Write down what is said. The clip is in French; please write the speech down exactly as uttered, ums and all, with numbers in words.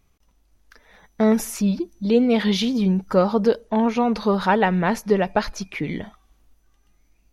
Ainsi, l'énergie d'une corde engendrera la masse de la particule.